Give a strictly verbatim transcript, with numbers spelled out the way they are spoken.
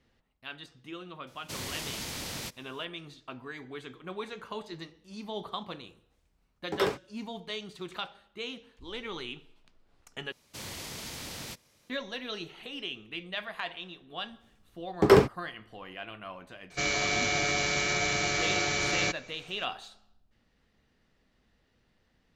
I'm just dealing with a bunch of lemmings, and the lemmings agree Wizard. No, Wizard Coast is an evil company that does evil things to its customers. They literally, and the they're literally hating. They've never had any one former or current employee. I don't know. It's, it's they say that they hate us.